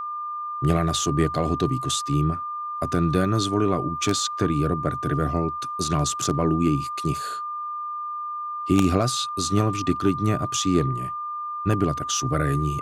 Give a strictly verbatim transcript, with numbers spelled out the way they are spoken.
Měla na sobě kalhotový kostým a ten den zvolila účes, který Robert Riverholt znal z přebalů jejich knih. Její hlas zněl vždy klidně a příjemně. Nebyla tak suverénní